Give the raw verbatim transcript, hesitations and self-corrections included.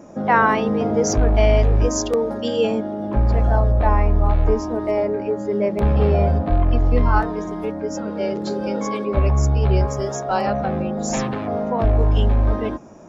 Time in this hotel is two p m Checkout time of this hotel is eleven a m If you have visited this hotel, you can send your experiences via comments. For booking a